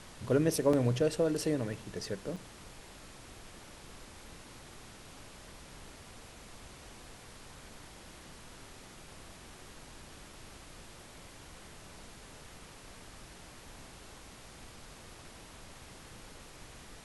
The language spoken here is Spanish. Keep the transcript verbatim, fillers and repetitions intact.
En Colombia se come mucho eso del desayuno, me dijiste, ¿cierto?